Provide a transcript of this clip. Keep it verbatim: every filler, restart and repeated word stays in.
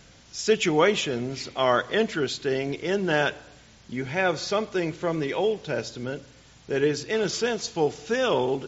situations are interesting in that you have something from the Old Testament that is, in a sense, fulfilled